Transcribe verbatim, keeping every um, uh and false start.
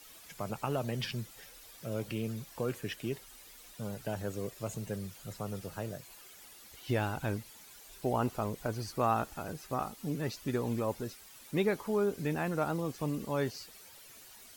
Spanne aller Menschen äh, gehen, Goldfisch geht. Äh, daher so, was sind denn, was waren denn so Highlights? Ja, also, wo anfangen? Also es war, es war echt wieder unglaublich. Mega cool, den einen oder anderen von euch